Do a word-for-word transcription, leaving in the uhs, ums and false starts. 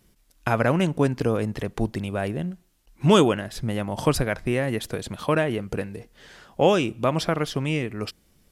¿Habrá un encuentro entre Putin y Biden? Muy buenas, me llamo José García y esto es Mejora y Emprende. Hoy vamos a resumir los